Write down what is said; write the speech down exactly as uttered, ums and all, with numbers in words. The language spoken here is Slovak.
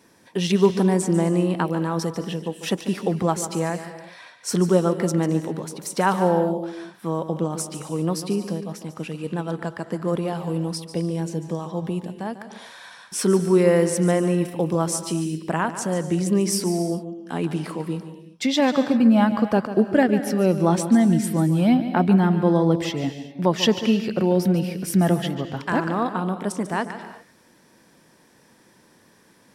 životné zmeny, ale naozaj tak, že vo všetkých oblastiach sľubuje veľké zmeny v oblasti vzťahov, v oblasti hojnosti, to je vlastne akože jedna veľká kategória, hojnosť, peniaze, blahobyt a tak. Sľubuje zmeny v oblasti práce, biznisu aj výchovy. Čiže ako keby nejako tak upraviť svoje vlastné myslenie, aby nám bolo lepšie vo všetkých rôznych smeroch života. Tak? Áno, áno, presne tak.